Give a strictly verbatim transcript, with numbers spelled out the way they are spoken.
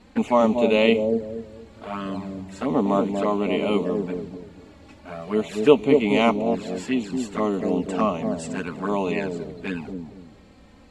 farm today. Um, summer market's already over, but uh, we're still picking apples. The season started on time instead of early as it's been